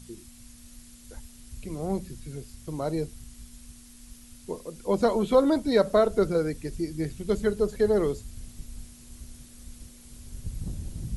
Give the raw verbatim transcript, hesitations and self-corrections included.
Sí. Es que no, sí, sí, sí, son varias. O, o sea, usualmente y aparte, o sea, de que si disfruto ciertos géneros,